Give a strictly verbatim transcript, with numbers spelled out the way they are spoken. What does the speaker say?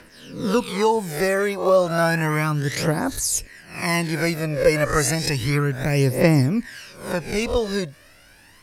Look, you're very well known around the traps, and you've even been a presenter here at Bay F M. For people who